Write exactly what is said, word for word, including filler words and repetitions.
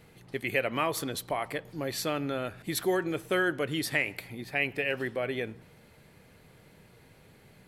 If he had a mouse in his pocket. My son, uh, he scored in the third, but he's Hank. He's Hank to everybody, and